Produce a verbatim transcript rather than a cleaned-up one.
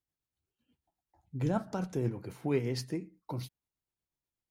Gran parte de lo que fue este construido